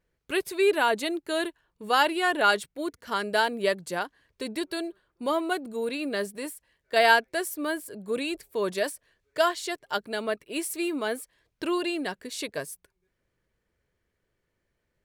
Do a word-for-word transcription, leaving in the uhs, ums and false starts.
پرتھوی راجن کٔر واریاہ راجپوت خاندان یکجا تہٕ دِتُن محمد غوری نسدِس قیادتس منٛز غُرید فوجس کاہ شیتھ اکنمتھ عیسوی منٛز تروری نکھٕ شکست۔